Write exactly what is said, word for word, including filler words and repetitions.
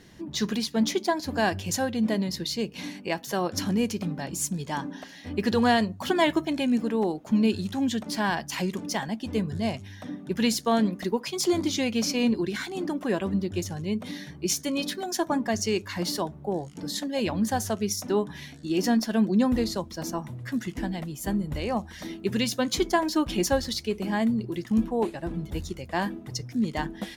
주 브리스번 출장소가 개설된다는 소식 앞서 전해드린 바 있습니다. 그동안 코로나십구 팬데믹으로 국내 이동조차 자유롭지 않았기 때문에 브리스번 그리고 퀸즐랜드주에 계신 우리 한인 동포 여러분들께서는 시드니 총영사관까지 갈 수 없고 또 순회 영사 서비스도 예전처럼 운영될 수 없어서 큰 불편함이 있었는데요. 이 브리스번 출장소 개설 소식에 대한 우리 동포 여러분들의 기대가 아주 큽니다.